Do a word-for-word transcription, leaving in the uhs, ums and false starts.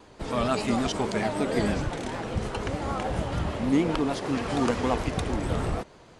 Alla fine ho scoperto che unendo la scultura con la pittura